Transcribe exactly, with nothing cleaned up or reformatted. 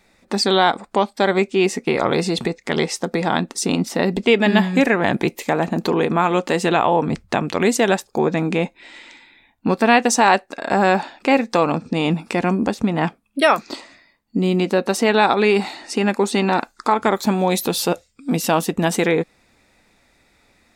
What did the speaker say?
Siellä Potter-wikissäkin oli siis pitkä lista behind the scenes. Se piti mennä mm. hirveän pitkälle, että ne tuli. Mä haluan, että ei siellä ole mitään, mutta oli siellä sitten kuitenkin. Mutta näitä sä et äh, kertonut, niin kerronpas minä. Joo. Niin, niin tota, siellä oli, siinä kun siinä Kalkaroksen muistossa, missä on sitten nämä Sirius